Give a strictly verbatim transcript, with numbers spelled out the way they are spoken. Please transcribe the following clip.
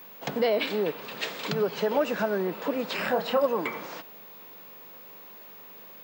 네. 이거, 이거 제모식 하는 풀이 최고로.